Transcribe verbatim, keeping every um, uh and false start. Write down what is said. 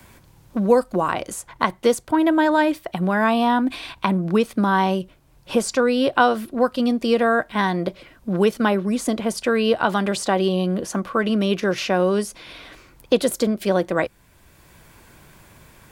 Work-wise, at this point in my life and where I am, and with my history of working in theater and with my recent history of understudying some pretty major shows, it just didn't feel like the right